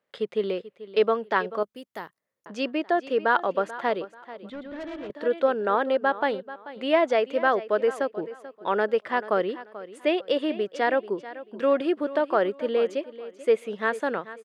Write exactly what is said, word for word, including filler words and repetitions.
ରଖିଥିଲେ ଏବଂ ତାଙ୍କ ପିତା ଜୀବିତ ଥିବା ଅବସ୍ଥାରେ ଯୁଦ୍ଧରେ ନେତୃତ୍ୱ ନ ନେବା ପାଇଁ ଦିଆଯାଇଥିବା ଉପଦେଶକୁ ଅଣଦେଖା କରି ସେ ଏହି ବିଚାରକୁ ଦୃଢ଼ୀଭୂତ କରିଥିଲେ ଯେ ସେ ସିଂହାସନ